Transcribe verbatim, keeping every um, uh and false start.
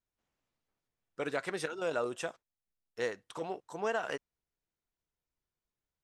Pero ya que mencionas lo de la ducha, eh, ¿cómo, cómo era?